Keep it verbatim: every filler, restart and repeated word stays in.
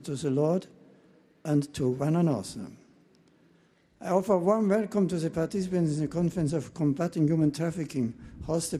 to the Lord and to one another. I offer a warm welcome to the participants in the Conference of Combating Human Trafficking, hosted